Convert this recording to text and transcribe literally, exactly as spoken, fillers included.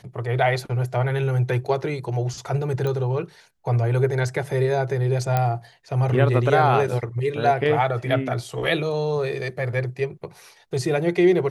porque era eso, ¿no? Estaban en el noventa y cuatro y como buscando meter otro gol, cuando ahí lo que tenías que hacer era tener esa, esa Tirarte marrullería, ¿no? De atrás. ¿Sabes dormirla, qué? claro, tirarte al Sí. suelo, eh, de perder tiempo. Entonces, si el año que viene, pues